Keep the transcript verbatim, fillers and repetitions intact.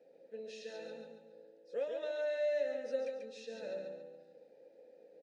and shout, throw my hands up and shout.